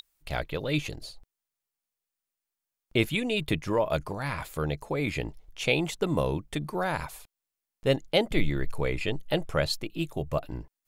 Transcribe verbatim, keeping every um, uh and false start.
calculations. If you need to draw a graph for an equation, change the mode to Graph. Then enter your equation and press the equal button.